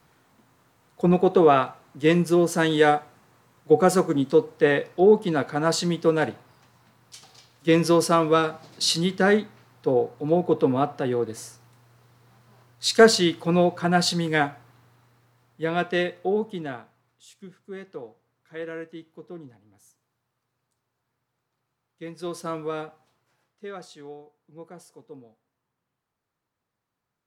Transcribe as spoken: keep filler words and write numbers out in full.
このことは源三さんやご家族にとって大きな悲しみとなり、源三さんは死にたいと思うこともあったようです。しかしこの悲しみがやがて大きな祝福へと変えられていくことになります。源三さんは手足を動かすことも、